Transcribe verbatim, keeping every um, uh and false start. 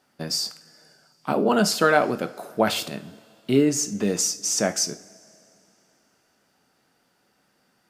this, I want to start out with a question. Is this sexist?